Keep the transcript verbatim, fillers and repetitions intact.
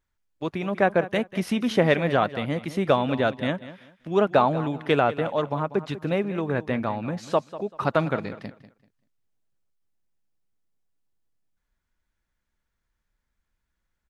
वो तीनों क्या करते हैं, किसी भी शहर में जाते हैं, किसी गांव में जाते हैं, पूरा गांव लूट के लाते हैं और वहां पे जितने भी लोग रहते हैं गांव में सबको खत्म कर देते हैं।